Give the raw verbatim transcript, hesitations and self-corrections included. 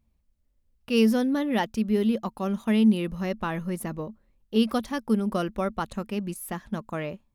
কেইজনমান ৰাতি বিয়লি অকলশৰে নিৰ্ভয়ে পাৰ হৈ যাব এই কথা কোনো গল্পৰ পাঠকে বিশ্বাস নকৰে